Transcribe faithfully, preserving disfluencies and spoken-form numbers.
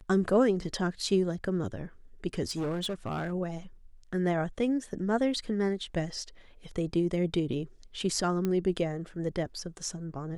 I'm going to talk to you like a mother, because yours are far away, and there are things that mothers can manage best if they do their duty, she solemnly began from the depths of the sunbonnet.